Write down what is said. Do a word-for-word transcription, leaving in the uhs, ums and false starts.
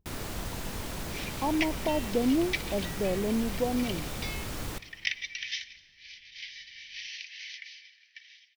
Amakpagbemu eve le nugbɔ nɛ.